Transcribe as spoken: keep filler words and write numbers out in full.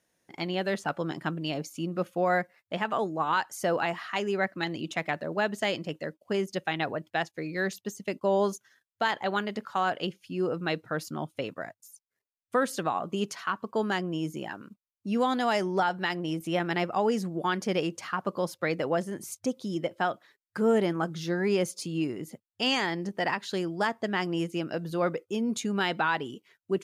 any other supplement company I've seen before. They have a lot. So I highly recommend that you check out their website and take their quiz to find out what's best for your specific goals. But I wanted to call out a few of my personal favorites. First of all, the topical magnesium. You all know I love magnesium, and I've always wanted a topical spray that wasn't sticky, that felt good and luxurious to use, and that actually let the magnesium absorb into my body, which